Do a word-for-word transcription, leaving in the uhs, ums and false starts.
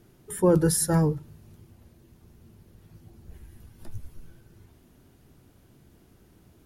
Further south.